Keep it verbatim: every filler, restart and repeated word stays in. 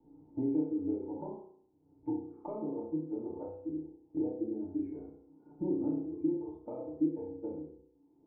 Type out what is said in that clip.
Мне часто задают вопрос, вот в кадры растут цены в России. Я все время отвечаю. Ну, знаете, вот есть Росстат, вот есть официальные